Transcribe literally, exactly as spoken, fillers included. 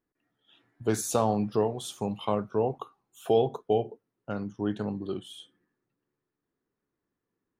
The sound draws from hard rock, folk, pop, and rhythm and blues.